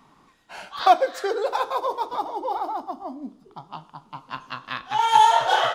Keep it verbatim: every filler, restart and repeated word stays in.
好吃了。